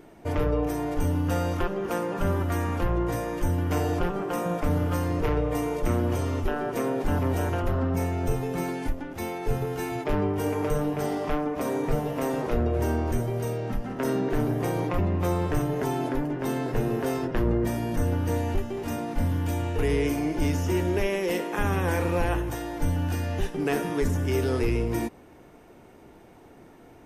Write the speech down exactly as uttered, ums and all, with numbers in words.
Nek wis iling